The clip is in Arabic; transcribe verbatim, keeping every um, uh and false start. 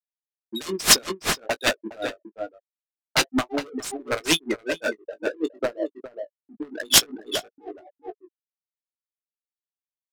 ليس أداء إبادة قد ما هو استمرارية أداء الإبادة بدون أي شيء من أي شيء.